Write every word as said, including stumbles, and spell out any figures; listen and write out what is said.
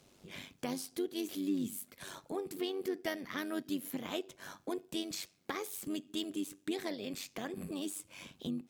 dass du das liest. Und wenn du dann auch noch die Freude und den Spaß, mit dem das Bücherl entstanden ist, in